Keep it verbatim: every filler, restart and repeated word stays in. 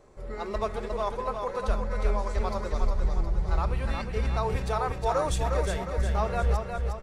আল্লাহ পাক যদি অকল্যাণ করতে চান কেউ আমাকে বাঁচাতে পারে। আর আমি যদি এই তাওহীদ জানার পরেও শিরকে যাই তাহলে আমি